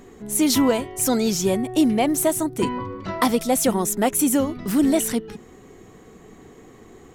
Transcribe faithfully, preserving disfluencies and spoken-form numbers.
ses jouets, son hygiène et même sa santé. Avec l'assurance Maxiso, vous ne laisserez plus